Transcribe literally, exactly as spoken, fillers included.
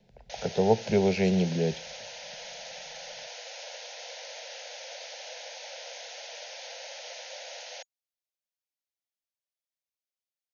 Каталог приложений, блядь.